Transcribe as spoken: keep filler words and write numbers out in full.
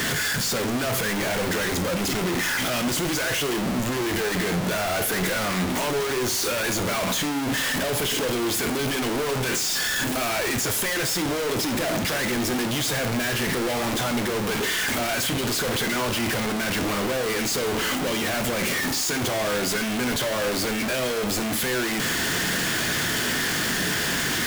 So nothing out of a Dragon's Blood in this movie. Um, this movie's actually really very good, uh, I think. Um, Onward is uh, is about two elfish brothers that live in a world that's, uh, it's a fantasy world. It's got dragons, and it used to have magic a long, long time ago, but uh, as people discover technology, kind of the magic went away, and so while you have like centaurs and minotaurs and elves and fairies,